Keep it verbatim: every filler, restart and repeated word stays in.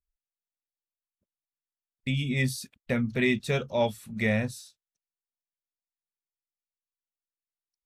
T is temperature of gas.